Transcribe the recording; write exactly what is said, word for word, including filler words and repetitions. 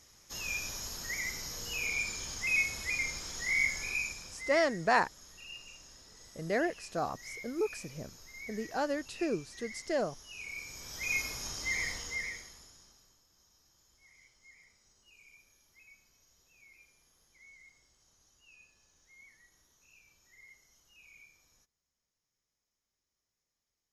Stand back! And Eric stops and looks at him, and the other two stood still.